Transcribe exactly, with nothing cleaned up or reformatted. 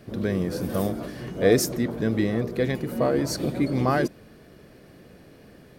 Muito bem isso. Então, é esse tipo de ambiente que a gente faz com que mais